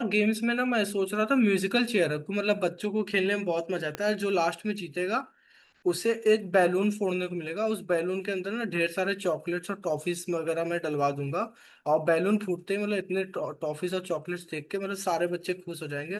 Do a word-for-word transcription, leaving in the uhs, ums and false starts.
Games में ना मैं सोच रहा था म्यूजिकल चेयर को, मतलब बच्चों को खेलने में बहुत मजा आता है। जो लास्ट में जीतेगा उसे एक बैलून फोड़ने को मिलेगा। उस बैलून के अंदर ना ढेर सारे चॉकलेट्स और टॉफीज वगैरह मैं डलवा दूंगा। और बैलून फूटते ही मतलब इतने टॉफीज और चॉकलेट्स देख के मतलब सारे बच्चे खुश हो जाएंगे।